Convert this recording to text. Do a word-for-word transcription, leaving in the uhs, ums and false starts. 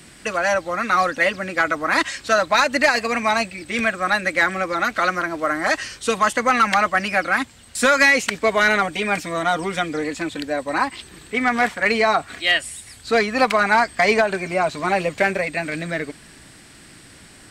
விளையாட போகிறேன். நான் ஒரு ட்ரையல் பண்ணி காட்ட போகிறேன். ஸோ அதை பார்த்துட்டு அதுக்கப்புறம் பார்த்தா டீம்மேட் பார்த்தா இந்த கேமில் பார்த்தா களமிறங்க போகிறாங்க. ஸோ ஃபர்ஸ்ட் ஆஃப் ஆல் நான் முதல்ல பண்ணி காட்டுறேன். ஸோ கைஸ் இப்போ பார்த்தா நம்ம டீம்மேட்ஸ் பார்த்தா ரூல்ஸ் அண்ட் ரெகுலேஷன் சொல்லி தர போகிறேன். டீம் மெம்பர்ஸ் ரெடியா? எஸ். ஸோ இதில் பார்த்தா கை கால் இருக்கு இல்லையா? ஸோ பார்த்தா லெஃப்ட் ஹேண்ட் ரைட் ஹேண்ட் ரெண்டுமே இருக்கும்.